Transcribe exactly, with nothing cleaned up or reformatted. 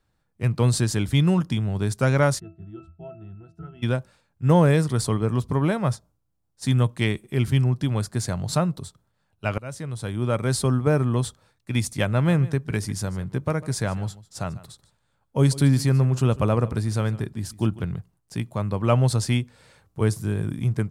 Entonces, el fin último de esta gracia que Dios pone en nuestra vida no es resolver los problemas, sino que el fin último es que seamos santos. La gracia nos ayuda a resolverlos cristianamente, precisamente para que seamos santos. Hoy estoy diciendo mucho la palabra precisamente, discúlpenme, ¿sí? Cuando hablamos así, pues de,